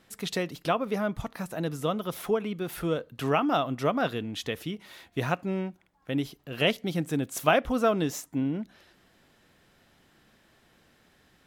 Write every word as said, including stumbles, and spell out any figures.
festgestellt, ich glaube, wir haben im Podcast eine besondere Vorliebe für Drummer und Drummerinnen, Steffi. Wir hatten, wenn ich recht mich entsinne, zwei Posaunisten,